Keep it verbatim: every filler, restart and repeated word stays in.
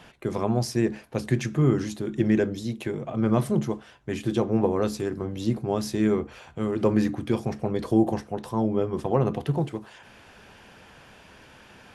Que vraiment c'est. Parce que tu peux juste aimer la musique, euh, ah, même à fond, tu vois. Mais je te dire, bon, bah voilà, c'est ma musique, moi, c'est euh, euh, dans mes écouteurs quand je prends le métro, quand je prends le train, ou même. Enfin voilà, n'importe quand, tu vois.